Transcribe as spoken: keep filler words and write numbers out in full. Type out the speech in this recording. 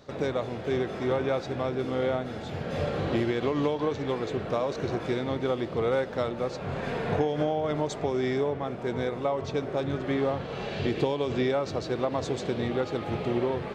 De la Junta Directiva ya hace más de nueve años y ver los logros y los resultados que se tienen hoy de la licorera de Caldas, cómo hemos podido mantenerla ochenta años viva y todos los días hacerla más sostenible hacia el futuro.